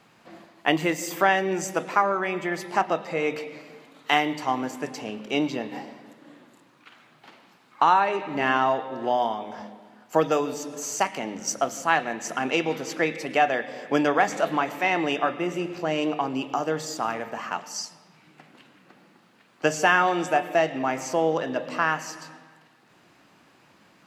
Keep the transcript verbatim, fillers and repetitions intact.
and his friends, the Power Rangers Peppa Pig and Thomas the Tank Engine. I now long for those seconds of silence I'm able to scrape together when the rest of my family are busy playing on the other side of the house. The sounds that fed my soul in the past